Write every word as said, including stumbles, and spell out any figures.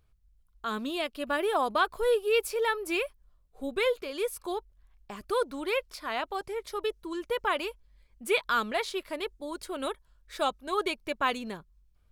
আমি একেবারে অবাক হয়ে গিয়েছিলাম যে হুবেল টেলিস্কোপ এত দূরের ছায়াপথের ছবি তুলতে পারে যে আমরা সেখানে পৌঁছনোর স্বপ্নও দেখতে পারি না!